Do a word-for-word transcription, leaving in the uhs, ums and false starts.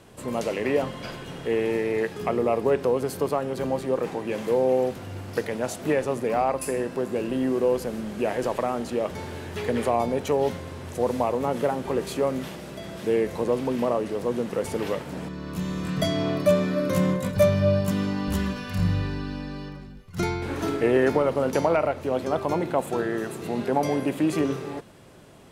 Es una galería. Eh, a lo largo de todos estos años hemos ido recogiendo pequeñas piezas de arte, pues de libros, en viajes a Francia, que nos han hecho formar una gran colección de cosas muy maravillosas dentro de este lugar. Eh, bueno, con el tema de la reactivación económica fue, fue un tema muy difícil.